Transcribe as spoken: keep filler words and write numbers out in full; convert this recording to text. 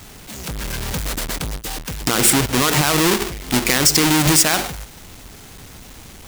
Now if you do not have rule, you can still use this app.